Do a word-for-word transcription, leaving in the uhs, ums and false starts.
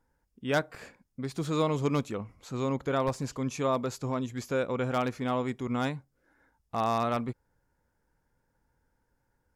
Jak bys tu sezónu zhodnotil? Sezónu, která vlastně skončila bez toho, aniž byste odehráli finálový turnaj. A rád bych